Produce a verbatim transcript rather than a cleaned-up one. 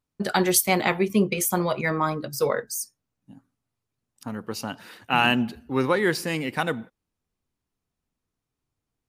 to understand everything based on what your mind absorbs. Yeah, one hundred percent. And with what you're saying, it kind of